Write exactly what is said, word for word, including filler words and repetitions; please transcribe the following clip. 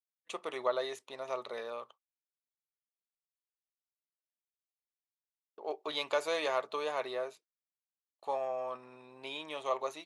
Cho pero igual hay espinas alrededor. O o y en caso de viajar, ¿tú viajarías con niños o algo así?